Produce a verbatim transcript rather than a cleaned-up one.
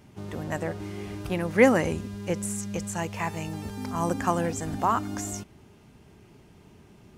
Do another, you know, really, it's, it's like having all the colors in the box.